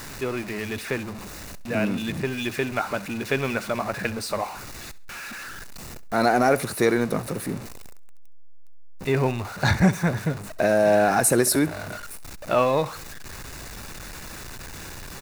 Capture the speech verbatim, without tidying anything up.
اختياري للفيلم يعني لفيلم لفيلم احمد لفيلم من افلام احمد حلمي الصراحه. انا انا عارف الاختيارين اللي انت محتار فيهم ايه هم؟ آه عسل اسود اه